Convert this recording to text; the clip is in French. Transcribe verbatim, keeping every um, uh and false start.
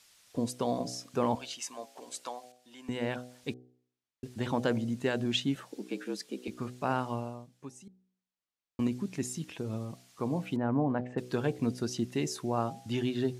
constance, dans l'enrichissement constant, linéaire, et des rentabilités à deux chiffres, ou quelque chose qui est quelque part euh, possible. On écoute les cycles, euh, comment finalement on accepterait que notre société soit dirigée